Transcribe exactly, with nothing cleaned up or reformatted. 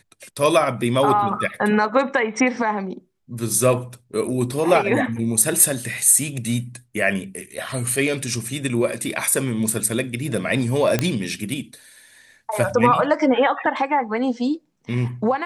طالع بيموت من اه، الضحك. النقيب تيسير فهمي. بالظبط، وطالع ايوه. يعني مسلسل تحسيه جديد، يعني حرفيا تشوفيه دلوقتي احسن من مسلسلات جديده، مع ان هو قديم مش جديد. ايوه، طب هقول فاهماني؟ لك انا ايه اكتر حاجه عجباني فيه. امم. وانا